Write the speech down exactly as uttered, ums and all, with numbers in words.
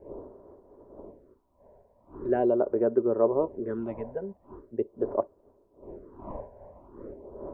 لا لا لا بجد جربها جامدة جدا. بت... بتقطع